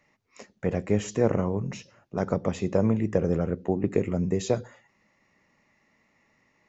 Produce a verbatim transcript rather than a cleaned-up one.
Per aquestes raons, la capacitat militar de la República Irlandesa